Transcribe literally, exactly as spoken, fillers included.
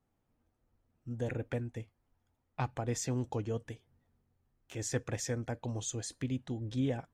De repente, aparece un coyote, que se presenta como su espíritu guía